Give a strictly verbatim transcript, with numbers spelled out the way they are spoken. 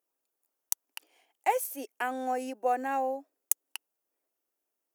Esi aŋɔ yibɔ na wo.